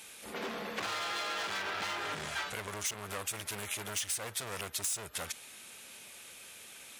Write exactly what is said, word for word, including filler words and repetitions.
Preporučujemo da otvorite neki od naših sajtova er ce es.